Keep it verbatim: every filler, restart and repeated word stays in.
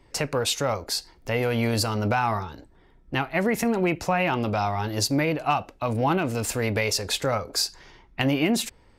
tipper strokes that you'll use on the Bowron. Now everything that we play on the Bowron is made up of one of the three basic strokes, and the instrument